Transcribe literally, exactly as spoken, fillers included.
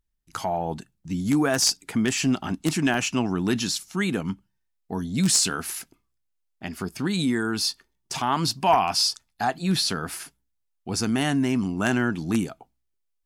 called the U S Commission on International Religious Freedom, or U S C I R F, and for three years, Tom's boss at U S C I R F was a man named Leonard Leo.